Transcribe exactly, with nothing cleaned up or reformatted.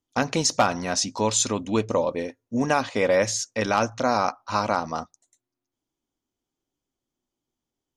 Anche in Spagna si corsero due prove, una a Jerez e l'altra a Jarama.